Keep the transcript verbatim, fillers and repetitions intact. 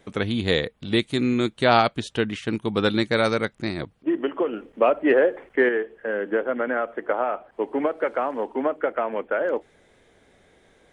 रही है, लेकिन क्या आप इस ट्रेडिशन को बदलने का इरादा रखते हैं अब? जी बिल्कुल, बात यह है कि जैसा मैंने आपसे कहा, हुकूमत का काम हुकूमत का काम होता है।